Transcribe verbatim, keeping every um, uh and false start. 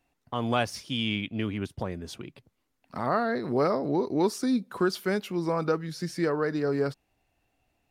unless he knew he was playing this week. All right. Well, we'll, we'll see. Chris Finch was on W C C L radio yesterday.